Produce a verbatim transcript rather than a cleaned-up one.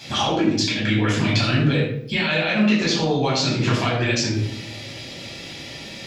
hoping it's going to be worth my time. But yeah, I, I don't get this whole watch something for five minutes and